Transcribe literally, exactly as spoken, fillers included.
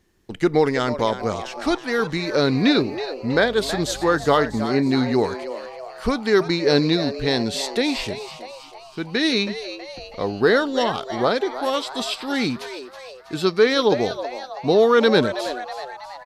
Good morning, I'm Bob Welch. Could there be a new Madison Square Garden in New York? Could there be a new Penn Station? Could be. A rare lot right across the street is available. More in a minute.